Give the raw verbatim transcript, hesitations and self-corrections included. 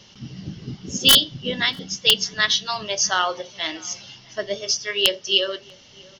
See United States National Missile Defense for the history of D O D.